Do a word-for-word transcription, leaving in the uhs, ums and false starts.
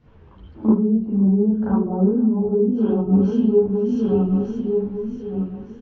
Удивительный мир Камбалы, новые серии, серии, серии, серии, серии.